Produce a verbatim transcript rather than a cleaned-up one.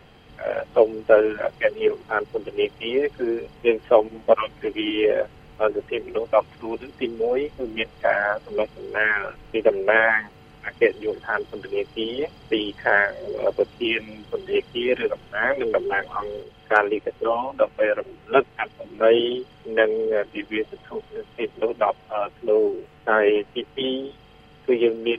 សូមទៅអគ្គនាយកដ្ឋានពន្ធនាគារគឺយើងសូមបរិយាកាសអន្តរជាតិមនុស្សដល់ខ្លួនទីមួយគឺមានការសម្ដែងសម្ដាលពីតំណាងអគ្គនាយកដ្ឋានពន្ធនាគារពីខាងប្រធានពន្ធនាគារឬតំណាងនិងតំណាងអង្គការលីកាដូដើម្បីរំលឹកអត្ថន័យនិងទិវាសិទ្ធិមនុស្សដល់ធ្នូហើយទីពីរគឺយើងមាន